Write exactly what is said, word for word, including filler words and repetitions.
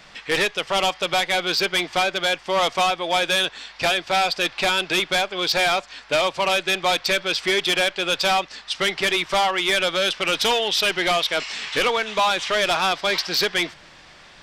It hit the front off the back over Zipping Faith about four or five away then. Came fast at Khan. Deep out there was Houth. They were followed then by Tempest Future out to the tail. Spring Kitty, Fiery Universe, but it's all Super Oscar. It'll win by three and a half lengths to Zipping